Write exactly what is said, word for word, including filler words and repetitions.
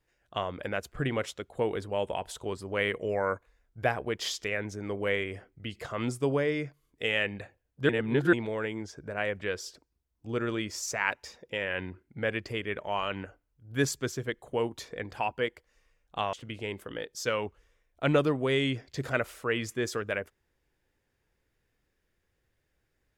Um, and that's pretty much the quote as well. The obstacle is the way, or that which stands in the way becomes the way. And there are many mornings that I have just literally sat and meditated on this specific quote and topic uh, to be gained from it. So another way to kind of phrase this, or that I've